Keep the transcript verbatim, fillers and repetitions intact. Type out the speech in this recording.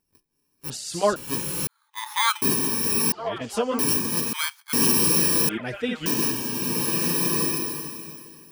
Smart. And someone... And I think you...